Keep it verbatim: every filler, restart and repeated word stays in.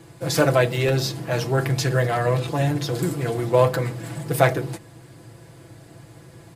a set of ideas as we're considering our own plan. So we, you know, we welcome the fact that